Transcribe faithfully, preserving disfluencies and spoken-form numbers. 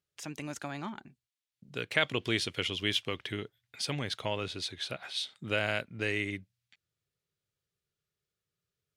something was going on. The Capitol Police officials we spoke to in some ways call this a success, that they